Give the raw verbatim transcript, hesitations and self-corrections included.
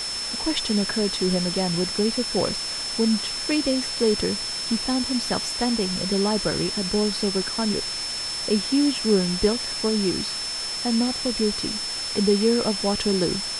The question occurred to him again with greater force when three days later he found himself standing in the library at Borzover-Konyo, a huge room built for use, and not for beauty, in the year of Waterloo,